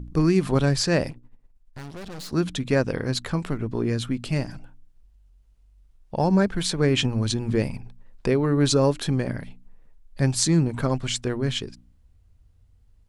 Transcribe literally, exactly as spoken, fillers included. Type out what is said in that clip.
Believe what I say, and let us live together as comfortably as we can." All my persuasion was in vain. They were resolved to marry, and soon accomplished their wishes.